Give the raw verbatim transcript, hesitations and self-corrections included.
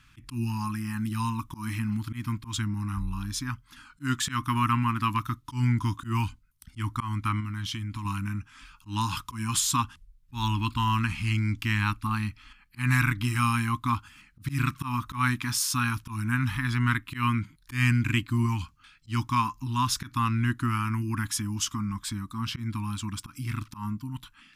tuolien jalkoihin, mutta niitä on tosi monenlaisia. Yksi, joka voidaan mainita, on vaikka Konkokyo, joka on tämmöinen shintolainen lahko, jossa palvotaan henkeä tai energiaa, joka virtaa kaikessa. Ja toinen esimerkki on Tenrikyo, joka lasketaan nykyään uudeksi uskonnoksi, joka on shintolaisuudesta irtaantunut.